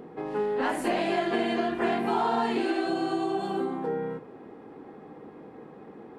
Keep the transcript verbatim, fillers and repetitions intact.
I say a little prayer for you.